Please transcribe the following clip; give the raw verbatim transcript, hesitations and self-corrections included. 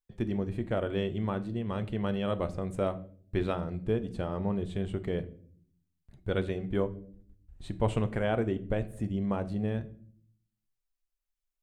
di modificare le immagini, ma anche in maniera abbastanza pesante, diciamo, nel senso che, per esempio, si possono creare dei pezzi di immagine